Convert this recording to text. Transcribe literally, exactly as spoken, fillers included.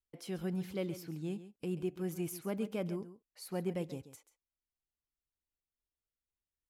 créature reniflait les souliers et y déposait soit des cadeaux, soit des baguettes.